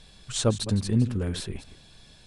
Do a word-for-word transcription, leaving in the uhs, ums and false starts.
substance in it, Lucy.